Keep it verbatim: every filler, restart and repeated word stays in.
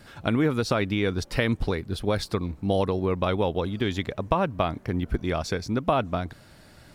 And we have this idea, this template, this Western model whereby, well, what you do is you get a bad bank and you put the assets in the bad bank.